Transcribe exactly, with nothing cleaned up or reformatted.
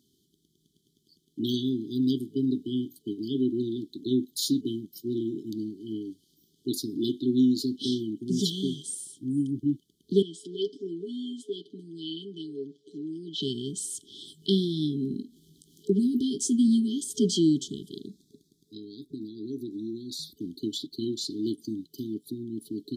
Now, I've never been to Banff, but I would really like to go see Banff, really, in a, uh, what's it, Lake Louise up there in Glasgow? Yes. Mm-hmm. Yes, Lake Louise, Lake Moraine, they were gorgeous. Um, whereabouts in the U S did you travel? Uh, I've been all over the U S from coast to coast. I lived in California for a couple